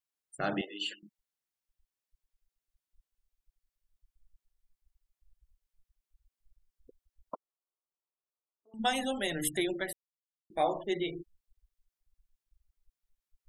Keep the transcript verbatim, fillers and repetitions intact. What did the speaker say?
Sabe disso? Mais ou menos. Tem um personagem principal que ele